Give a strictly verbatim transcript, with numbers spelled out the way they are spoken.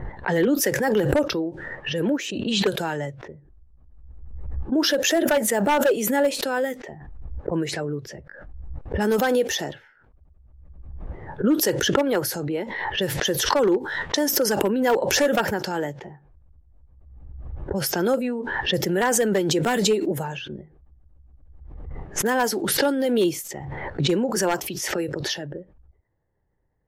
ale Lucek nagle poczuł, że musi iść do toalety. Muszę przerwać zabawę i znaleźć toaletę, pomyślał Lucek. Planowanie przerw. Lucek przypomniał sobie, że w przedszkolu często zapominał o przerwach na toaletę. Postanowił, że tym razem będzie bardziej uważny. Znalazł ustronne miejsce, gdzie mógł załatwić swoje potrzeby.